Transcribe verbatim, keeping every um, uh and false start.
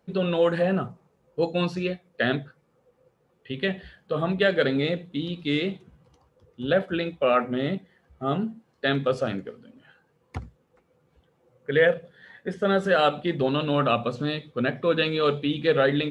तो नोड है ना, वो कौन सी है, टेम्प, ठीक है। तो हम क्या करेंगे, पी के लेफ्ट लिंक पार्ट में हम टेम्प असाइन कर देंगे। क्लियर। इस तरह से आपकी दोनों नोड आपस में कनेक्ट हो जाएंगे और पी के राइट लिंक